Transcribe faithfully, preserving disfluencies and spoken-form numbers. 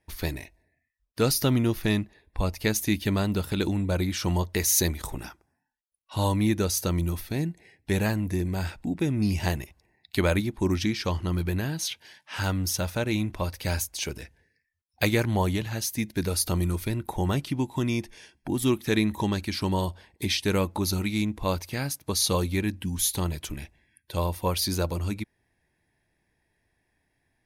فنه. داستامینوفن پادکستی که من داخل اون برای شما قصه میخونم. حامی داستامینوفن برند محبوب میهنه که برای پروژه شاهنامه به نثر همسفر این پادکست شده. اگر مایل هستید به داستامینوفن کمکی بکنید، بزرگترین کمک شما اشتراک گذاری این پادکست با سایر دوستانتونه تا فارسی زبانهای